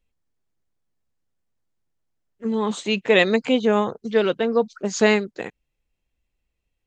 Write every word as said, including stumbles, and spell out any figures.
No, sí, créeme que yo, yo lo tengo presente.